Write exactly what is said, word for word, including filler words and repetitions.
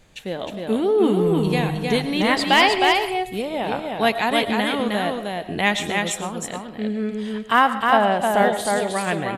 Nashville. Ooh, yeah, yeah. Didn't even Nash Vegas? Vegas? Yeah. yeah. Like I didn't, like, know, I didn't know that, that Nashville, Nashville was haunted. Was haunted. Mm-hmm. I've uh, uh, searched, searched Ryman.